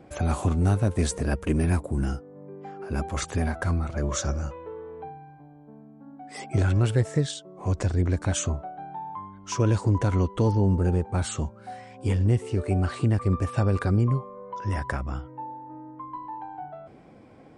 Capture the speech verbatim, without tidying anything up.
hasta la jornada desde la primera cuna a la postrera cama rehusada. Y las más veces, oh terrible caso, suele juntarlo todo un breve paso, y el necio que imagina que empezaba el camino le acaba.